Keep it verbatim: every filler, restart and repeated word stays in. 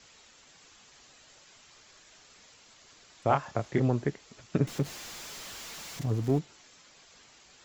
صح، تفكير منطقي. مظبوط.